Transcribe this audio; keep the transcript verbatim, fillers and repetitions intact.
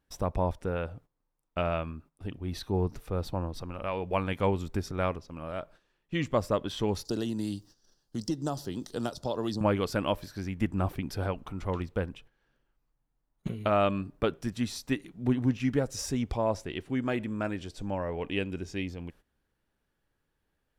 stop after um, I think we scored the first one or something like that. Or one of their goals was disallowed or something like that. Huge bust up with Shaw. Stellini, who did nothing, and that's part of the reason why he got sent off, is because he did nothing to help control his bench. Mm. Um, but did you st- would you be able to see past it if we made him manager tomorrow or at the end of the season?